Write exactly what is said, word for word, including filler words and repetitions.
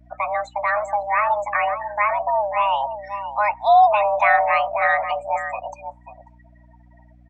that Nostradamus' writings are incredibly vague, or even downright non-existent.